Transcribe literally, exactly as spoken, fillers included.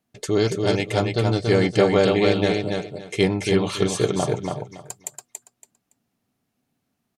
Twyr yn ei camddefnyddio i dawelu neu cyn rhyw chlysur mawr.